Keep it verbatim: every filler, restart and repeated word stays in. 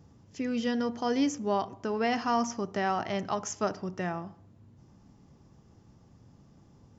Fusionopolis Walk The Warehouse Hotel and Oxford Hotel